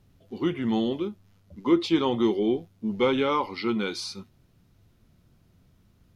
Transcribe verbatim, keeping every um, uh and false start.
Rue du Monde, Gauthier-Languereau ou Bayard Jeunesse.